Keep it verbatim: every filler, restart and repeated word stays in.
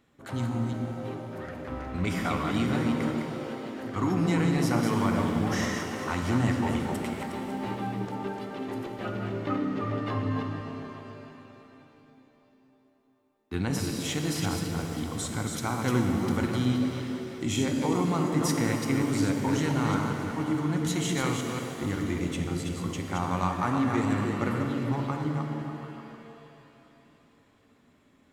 Knihu Michal Jíverík, Průměrně zamilovaný muž a jiné povídky. Dnes šedesátiletý Oskar přátelů tvrdí, že o romantické iluze o ženách podivu nepřišel, jak by většina z nich očekávala, ani během prvního ani na